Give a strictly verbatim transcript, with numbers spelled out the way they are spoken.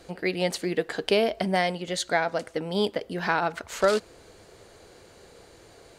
ingredients for you to cook it, and then you just grab like the meat that you have frozen.